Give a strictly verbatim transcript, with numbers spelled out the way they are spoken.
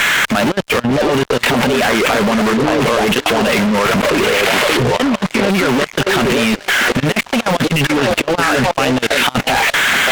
my list, or know that the company I, I want to remove, or I just want to ignore completely. Then once you have your list of companies, the next thing I want you to do is go out and find those contacts.